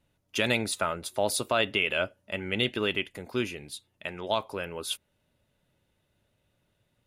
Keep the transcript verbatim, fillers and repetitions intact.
Jennings found falsified data and manipulated conclusions, and Laughlin was